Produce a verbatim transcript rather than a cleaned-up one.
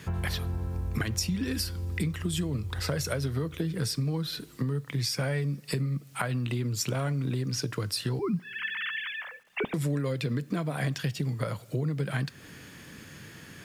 Also mein Ziel ist Inklusion. Das heißt also wirklich, es muss möglich sein, in allen Lebenslagen, Lebenssituationen, sowohl Leute mit einer Beeinträchtigung als auch ohne Beeinträchtigung,